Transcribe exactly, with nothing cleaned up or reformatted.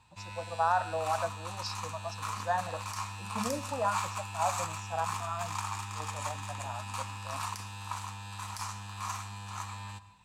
se puoi trovarlo ad agosto, una cosa del genere, e comunque anche se a caso non sarà mai trenta gradi, capito?